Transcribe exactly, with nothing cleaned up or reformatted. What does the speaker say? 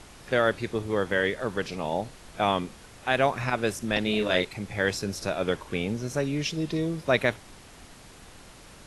there are people who are very original. Um, I don't have as many like comparisons to other queens as I usually do. Like I've